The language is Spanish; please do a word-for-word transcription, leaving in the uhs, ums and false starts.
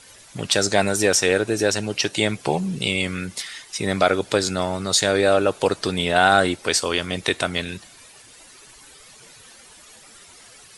muchas ganas de hacer desde hace mucho tiempo. Y, sin embargo, pues no, no se había dado la oportunidad y pues obviamente también